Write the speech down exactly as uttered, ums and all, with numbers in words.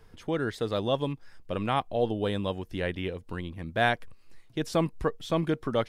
Twitter says, I love him, but I'm not all the way in love with the idea of bringing him back. He had some, some good production